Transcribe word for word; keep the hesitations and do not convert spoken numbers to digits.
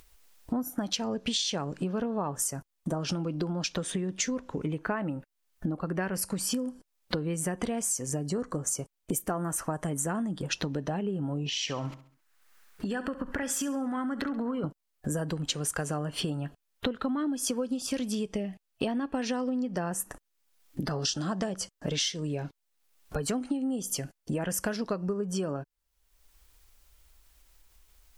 Он сначала пищал и вырывался, должно быть, думал, что сует чурку или камень, но когда раскусил, то весь затрясся, задергался и стал нас хватать за ноги, чтобы дали ему еще. «Я бы попросила у мамы другую», – задумчиво сказала Феня. «Только мама сегодня сердитая, и она, пожалуй, не даст». «Должна дать», – решил я. «Пойдем к ней вместе, я расскажу, как было дело».